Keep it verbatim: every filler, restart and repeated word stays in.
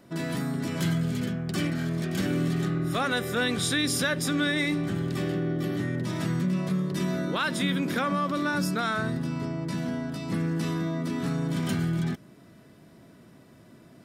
Funny thing she said to me, why'd you even come over last night?